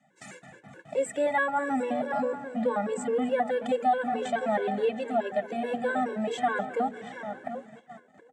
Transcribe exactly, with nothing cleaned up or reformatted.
इसके अलावा हमें दुआ में ज़रूर याद रखेगा, हमेशा हमारे लिए भी दुआएं करते रहेगा। हमेशा आपको